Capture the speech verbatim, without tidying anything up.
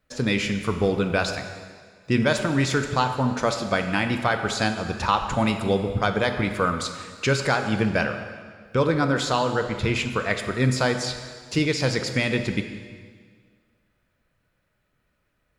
destination for bold investing. The investment research platform trusted by ninety-five percent of the top twenty global private equity firms just got even better. Building on their solid reputation for expert insights, Tegus has expanded to be